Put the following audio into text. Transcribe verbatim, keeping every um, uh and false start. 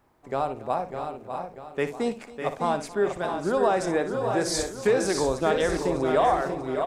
God of the Bible. God of the Bible. They think they upon think spiritual matters, realizing that this physical is not everything we are.